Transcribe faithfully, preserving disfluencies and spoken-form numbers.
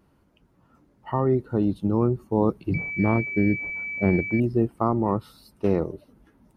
Parika is known for its mountain and busy farmers' styles.